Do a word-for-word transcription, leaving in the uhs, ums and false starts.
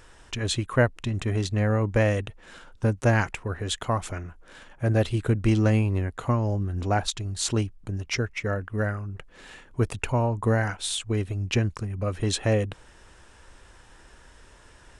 as he crept into his narrow bed, that that were his coffin, and that he could be lain in a calm and lasting sleep in the churchyard ground, with the tall grass waving gently above his head.